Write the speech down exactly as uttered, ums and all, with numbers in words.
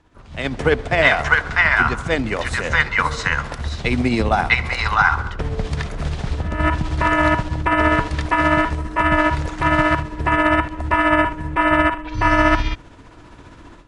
And prepare, and prepare to defend yourselves. To defend yourselves. A meal out. A meal out.